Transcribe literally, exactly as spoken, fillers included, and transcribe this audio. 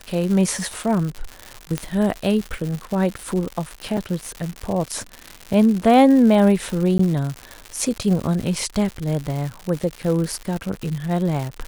came Missus Frump, with her apron quite full of kettles and pots, and then Mary Farina, sitting on a step-ladder with a coal scuttle in her lap.